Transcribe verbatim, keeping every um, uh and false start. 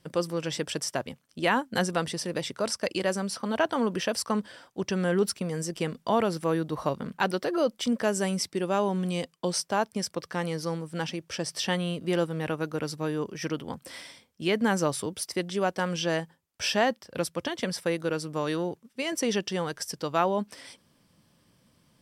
Pozwól, że się przedstawię. Ja nazywam się Sylwia Sikorska i razem z Honoratą Lubiszewską uczymy ludzkim językiem o rozwoju duchowym. A do tego odcinka zainspirowało mnie ostatnie spotkanie Zoom w naszej przestrzeni wielowymiarowego rozwoju Źródło. Jedna z osób stwierdziła tam, że przed rozpoczęciem swojego rozwoju więcej rzeczy ją ekscytowało